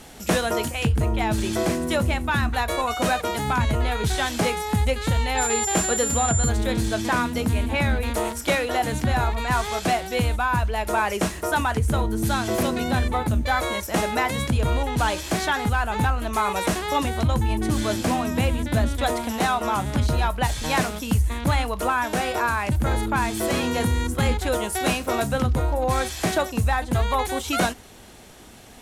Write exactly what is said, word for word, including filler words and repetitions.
Drilling the caves and cavities. Still can't find black coral correctly defined in every shun dicks dictionaries. With his blown up illustrations of Tom, Dick, and Harry. Scary letters fell from alphabet, bid by black bodies. Somebody sold the sun, so begun birth of darkness and the majesty of moonlight. Shining light on melanin mamas, forming fallopian tubers, blowing babies' blood, stretched canal mouths, pushing out black piano keys, playing with blind ray eyes. First cries sing as slave children swing from umbilical cords, choking vaginal vocals. She's on